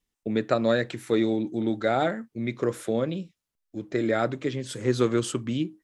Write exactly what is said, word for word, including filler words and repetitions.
o Metanoia, que foi o, o lugar, o microfone, o telhado que a gente resolveu subir